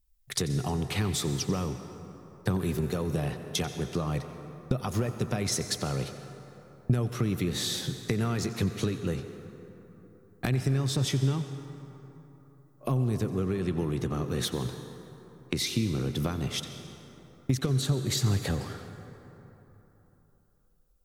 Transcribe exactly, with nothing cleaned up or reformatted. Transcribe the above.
on Council's Row. Don't even go there, Jack replied. Look, I've read the basics, Barry. No previous. Denies it completely. Anything else I should know? Only that we're really worried about this one. His humour had vanished. He's gone totally psycho.